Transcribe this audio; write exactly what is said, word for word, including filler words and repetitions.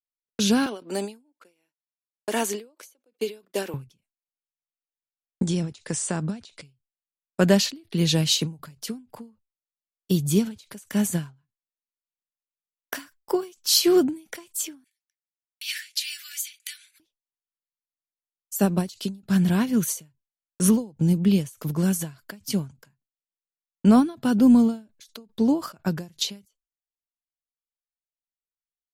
жалобно мяукая, разлегся поперек дороги. Девочка с собачкой подошли к лежащему котенку, и девочка сказала: «Какой чудный котенок! Я хочу его взять домой!» Собачке не понравился злобный блеск в глазах котенка, но она подумала, что плохо огорчать